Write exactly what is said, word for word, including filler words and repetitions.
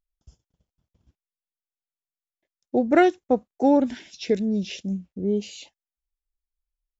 убрать попкорн черничный весь